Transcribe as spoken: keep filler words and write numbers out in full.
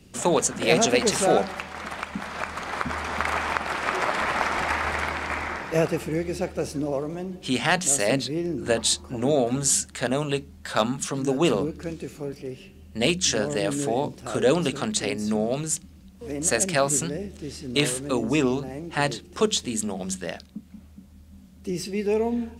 Thoughts at the yeah, age of eighty-four. He had said that norms can only come from the will. Nature, therefore, could only contain norms, says Kelsen, if a will had put these norms there.